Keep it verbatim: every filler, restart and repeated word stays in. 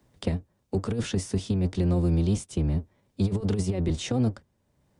укрывшись сухими кленовыми листьями, и его друзья Бельчонок